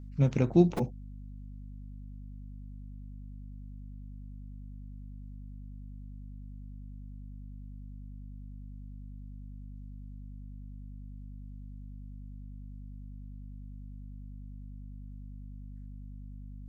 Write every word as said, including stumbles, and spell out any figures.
Me preocupo.